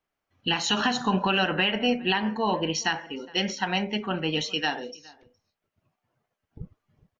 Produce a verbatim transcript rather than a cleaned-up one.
Las hojas con color verde, blanco o grisáceo, densamente con vellosidades.